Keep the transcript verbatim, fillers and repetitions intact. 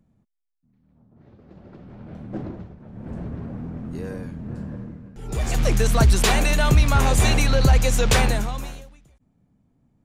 Yeah. You think this life just landed on me? My whole city look like it's abandoned, homie.